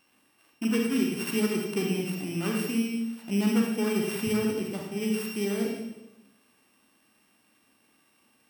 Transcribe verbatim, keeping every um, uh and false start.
Number three, the field is goodness and mercy. And number four, the field is the Holy Spirit.